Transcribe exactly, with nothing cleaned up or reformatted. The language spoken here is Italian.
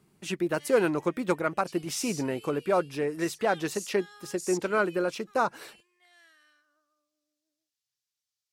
Le precipitazioni hanno colpito gran parte di Sydney con le piogge, le spiagge settentrionali della città